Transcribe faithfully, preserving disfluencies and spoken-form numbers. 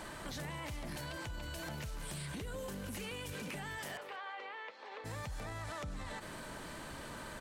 Люди